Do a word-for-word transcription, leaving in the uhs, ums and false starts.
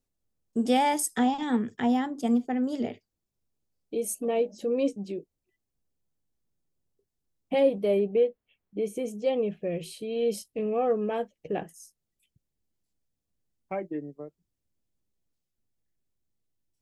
Yes, I am. I am Jennifer Miller. It's nice to meet you. Hey, David. This is Jennifer. She is in our math class. Hi, Jennifer.